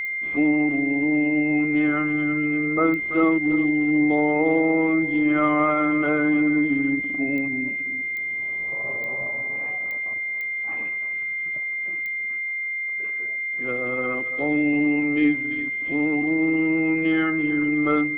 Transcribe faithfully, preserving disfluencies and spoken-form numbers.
اذكروا نعمة الله عليكم يا قوم اذكروا نعمة